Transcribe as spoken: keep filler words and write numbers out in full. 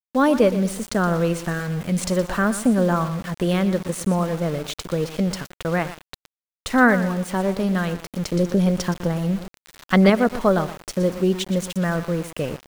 Why did Missus Dollery's van, instead of passing along at the end of the smaller village to Great Hintock direct, turn one Saturday night into Little Hintock Lane and never pull up till it reached Mister Melbury's gate?